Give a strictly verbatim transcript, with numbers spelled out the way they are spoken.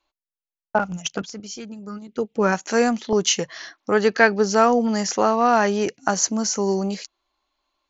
Главное, чтоб собеседник был не тупой, а в твоем случае вроде как бы заумные слова, а, и, а смысл у них